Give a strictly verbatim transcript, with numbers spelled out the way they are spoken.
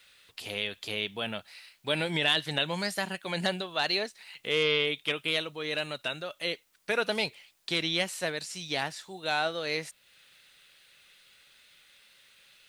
Okey, okey, bueno bueno, mira, al final vos me estás recomendando varios, eh, creo que ya los voy a ir anotando, eh, pero también quería saber si ya has jugado es